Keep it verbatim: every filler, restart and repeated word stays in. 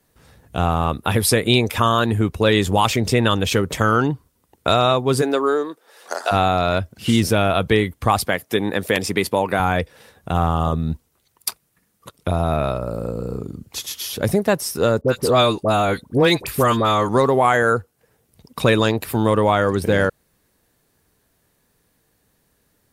Um, I have said Ian Kahn, who plays Washington on the show Turn, uh, was in the room. Uh, he's a, a big prospect and, and fantasy baseball guy. Um, uh, I think that's, uh, that's uh, uh, Link from uh, RotoWire. Clay Link from RotoWire was there.